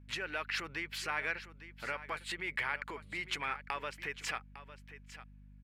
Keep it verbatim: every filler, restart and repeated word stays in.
राज्य लक्षद्वीप सागर र पश्चिमी घाटको बीचमा अवस्थित छ।